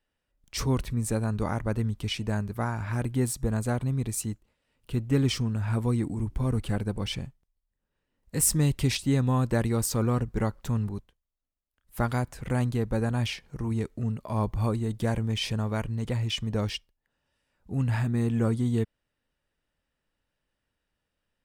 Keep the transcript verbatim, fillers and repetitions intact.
چرت می‌زدند و عربده می‌کشیدند و هرگز به نظر نمی‌رسید که دلشون هوای اروپا رو کرده باشه. اسم کشتی ما دریا سالار براکتون بود. فقط رنگ بدنش روی اون آبهای گرم شناور نگهش می داشت. اون همه لایه